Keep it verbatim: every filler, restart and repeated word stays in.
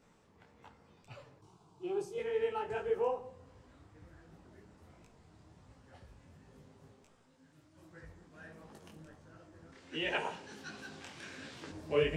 You ever seen anything like that before? Yeah. Well, you can